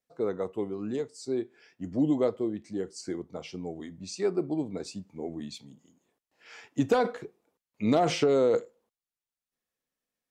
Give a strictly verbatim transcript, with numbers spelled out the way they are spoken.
когда готовил лекции и буду готовить лекции, вот наши новые беседы, буду вносить новые изменения. Итак, наша